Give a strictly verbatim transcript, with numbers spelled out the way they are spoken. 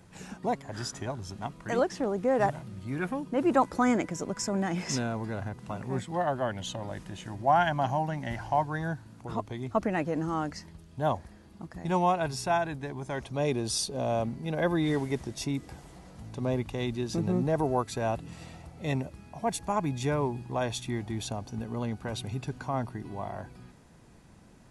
Look, I just tilled. Is it not pretty? It looks really good. Isn't that beautiful? Maybe don't plant it because it looks so nice. No, we're going to have to plant it. We're, we're, our garden is so late this year. Why am I holding a hog ringer? Poor little piggy. Hope you're not getting hogs. No. Okay. You know what? I decided that with our tomatoes, um, you know, every year we get the cheap tomato cages, and mm-hmm. it never works out. And I watched Bobby Joe last year do something that really impressed me. He took concrete wire